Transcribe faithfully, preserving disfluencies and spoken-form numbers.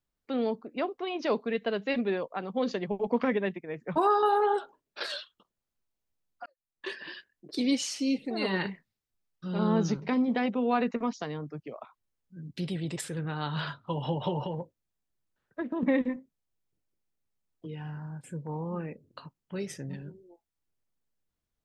ぷん、よんぷん以上遅れたら全部、あの、本社に報告あげないといけないですよ。ああ、厳しいですね。ああ、時間にだいぶ追われてましたね、あの時は。ビリビリするなぁ。おーいやー、すごい。かっこいいですね。